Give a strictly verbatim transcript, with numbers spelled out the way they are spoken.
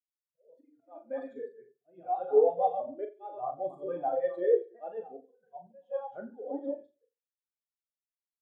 Manager છે અહીં આ જોવામાં હંમેશા લાંબો સમય લાગે છે અને હંમેશા ઠંડુ હોય છે.